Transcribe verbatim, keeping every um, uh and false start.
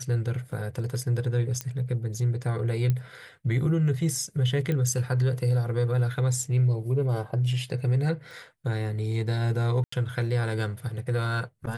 سلندر، فتلاتة سلندر ده بيبقى استهلاك البنزين بتاعه قليل. بيقولوا إن في س- مشاكل، بس لحد دلوقتي هي العربية بقى لها خمس سنين موجودة، ما حدش اشتكى منها. فيعني ده ده أوبشن نخليه على جنب. فاحنا كده معانا